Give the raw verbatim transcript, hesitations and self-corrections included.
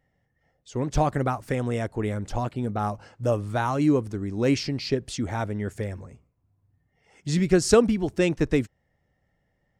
So when I'm talking about family equity, I'm talking about the value of the relationships you have in your family. You see, because some people think that they've